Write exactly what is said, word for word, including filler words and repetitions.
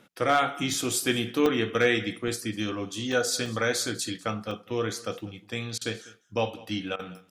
Tra i sostenitori ebrei di questa ideologia sembra esserci il cantautore statunitense Bob Dylan.